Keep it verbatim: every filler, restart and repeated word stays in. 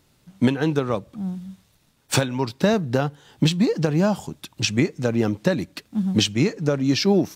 من عند الرب. فالمرتاب ده مش بيقدر ياخد، مش بيقدر يمتلك، مش بيقدر يشوف،